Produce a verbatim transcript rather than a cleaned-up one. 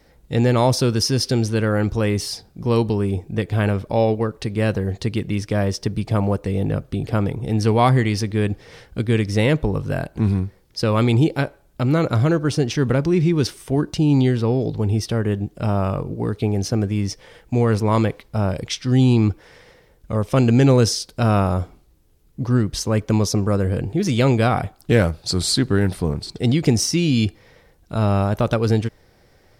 And then also the systems that are in place globally that kind of all work together to get these guys to become what they end up becoming. And Zawahiri is a good a good example of that. Mm-hmm. So, I mean, he I, I'm not one hundred percent sure, but I believe he was fourteen years old when he started uh, working in some of these more Islamic uh, extreme or fundamentalist uh, groups like the Muslim Brotherhood. He was a young guy. Yeah, so super influenced. And you can see, uh, I thought that was interesting.